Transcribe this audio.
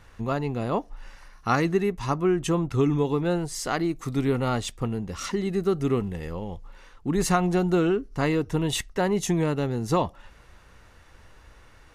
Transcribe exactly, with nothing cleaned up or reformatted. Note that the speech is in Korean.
거 아닌가요? 아이들이 밥을 좀 덜 먹으면 쌀이 굳으려나 싶었는데 할 일이 더 늘었네요. 우리 상전들 다이어트는 식단이 중요하다면서